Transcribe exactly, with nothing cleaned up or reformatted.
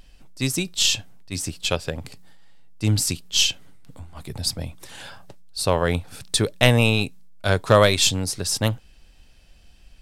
Dizich? Dizich, I think. Dimsic. Oh my goodness me. Sorry to any uh, Croatians listening.